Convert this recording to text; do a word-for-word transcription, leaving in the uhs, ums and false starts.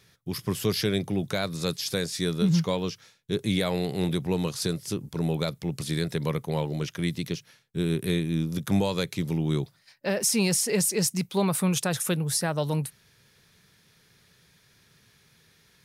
os professores serem colocados à distância das uhum. escolas, e há um, um diploma recente promulgado pelo Presidente, embora com algumas críticas, de que modo é que evoluiu? Uh, sim, esse, esse, esse diploma foi um dos tais que foi negociado ao longo de